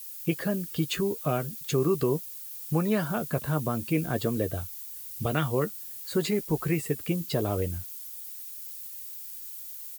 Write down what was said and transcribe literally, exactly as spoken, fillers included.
ᱤᱠᱷᱟᱹᱱ ᱠᱤᱪᱷᱩ ᱟᱨ ᱪᱳᱨᱩ ᱫᱚ ᱢᱩᱱᱤᱭᱟᱹᱼᱟᱜ ᱠᱟᱛᱷᱟ ᱵᱟᱝᱠᱤᱱ ᱟᱸᱡᱚᱢ ᱞᱮᱫᱼᱟ ᱾ ᱵᱟᱱᱟ ᱦᱚᱲ ᱥᱚᱡᱷᱮ ᱯᱩᱠᱷᱨᱤ ᱥᱮᱫ ᱠᱤᱱ ᱪᱟᱞᱟᱣ ᱮᱱᱟ ᱾